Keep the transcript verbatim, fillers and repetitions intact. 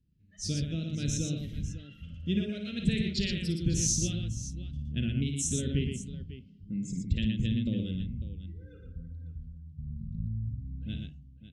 So I thought to myself, you know what, I'm gonna take a chance with this slut. And I meet Slurpee and some ten pin bowling.